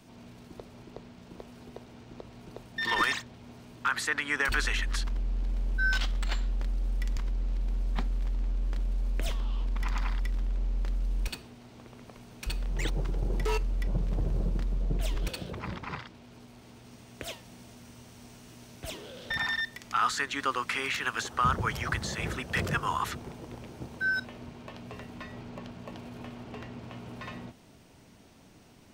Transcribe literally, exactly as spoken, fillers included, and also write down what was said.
Lloyd, I'm sending you their positions. I'll send you the location of a spot where you can safely pick them off.